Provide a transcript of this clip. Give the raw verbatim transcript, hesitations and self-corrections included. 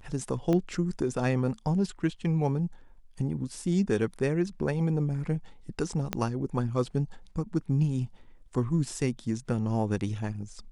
That is the whole truth, as I am an honest Christian woman, and you will see that if there is blame in the matter, it does not lie with my husband, but with me, for whose sake he has done all that he has.